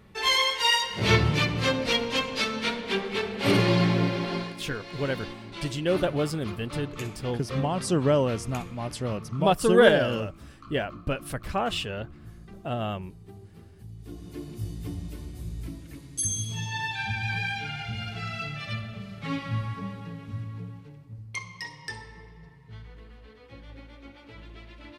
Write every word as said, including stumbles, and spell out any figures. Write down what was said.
Sure, whatever. Did you know that wasn't invented until... Because mozzarella is not mozzarella, it's mozzarella. mozzarella. Yeah, but focaccia... Um,